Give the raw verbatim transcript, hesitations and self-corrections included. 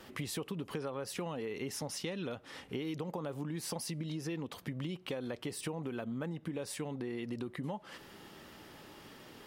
puis surtout de préservation est essentielle. Et donc on a voulu sensibiliser notre public à la question de la manipulation des, des documents.